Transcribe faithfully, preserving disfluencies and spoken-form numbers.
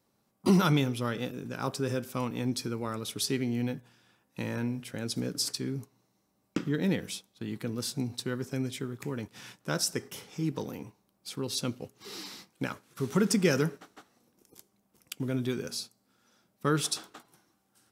I mean, I'm sorry, out to the headphone into the wireless receiving unit and transmits to your in-ears. So you can listen to everything that you're recording. That's the cabling. It's real simple. Now, if we put it together, we're going to do this. First,